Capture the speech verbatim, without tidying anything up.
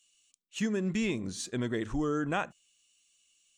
human beings immigrate who are not